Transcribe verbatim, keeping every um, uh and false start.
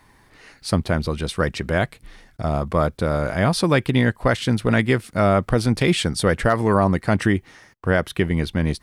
Sometimes I'll just write you back. Uh, but uh, I also like getting your questions when I give uh, presentations. So I travel around the country, perhaps giving as many